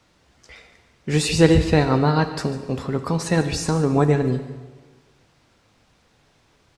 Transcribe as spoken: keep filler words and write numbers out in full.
Je suis allé faire un marathon contre le cancer du sein le mois dernier.